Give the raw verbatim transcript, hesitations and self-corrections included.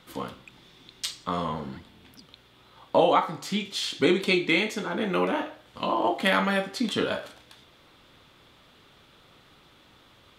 Fun. Um, oh, I can teach Baby Cake dancing? I didn't know that. Oh, okay, I might have to teach her that.